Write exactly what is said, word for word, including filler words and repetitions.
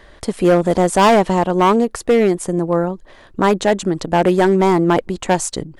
to feel that as I have had a long experience in the world, my judgment about a young man might be trusted.